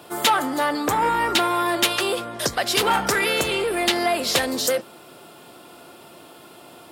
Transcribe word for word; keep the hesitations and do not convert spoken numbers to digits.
Fun and more money, but you a pre-relationship.